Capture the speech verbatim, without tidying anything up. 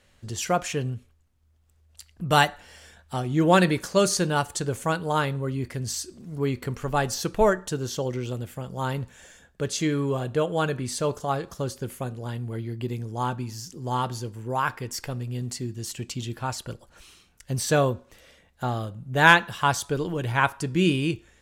disruption. But uh, you want to be close enough to the front line where you can where you can provide support to the soldiers on the front line, but you uh, don't want to be so cl- close to the front line where you're getting lobbies, lobs of rockets coming into the strategic hospital. And so uh, that hospital would have to be